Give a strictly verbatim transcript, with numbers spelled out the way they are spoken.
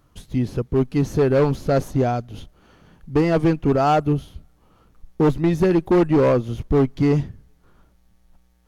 justiça, porque serão saciados. Bem-aventurados os misericordiosos, porque